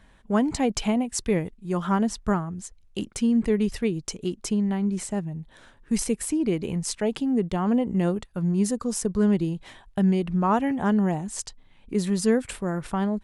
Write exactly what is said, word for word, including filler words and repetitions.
One Titanic spirit, Johannes Brahms, eighteen thirty-three to eighteen ninety-seven, who succeeded in striking the dominant note of musical sublimity amid modern unrest, is reserved for our final